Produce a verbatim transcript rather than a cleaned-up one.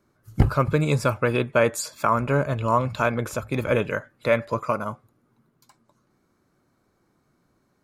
The company is operated by its founder and long-time executive editor, Dan Pulcrono.